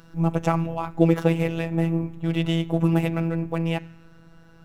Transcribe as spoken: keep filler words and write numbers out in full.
มาประจำวะกูไม่เคยเห็นเลยแม่งอยู่ดีๆกูเพิ่งมาเห็นมันวันเนี้ย